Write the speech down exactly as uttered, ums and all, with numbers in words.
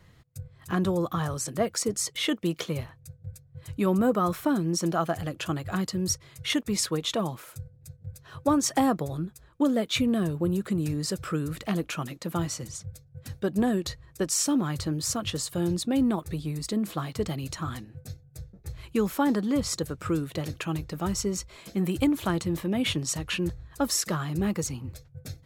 And all aisles and exits should be clear. Your mobile phones and other electronic items should be switched off. Once airborne, we'll let you know when you can use approved electronic devices. But note that some items such as phones may not be used in flight at any time. You'll find a list of approved electronic devices in the in-flight information section of Sky magazine.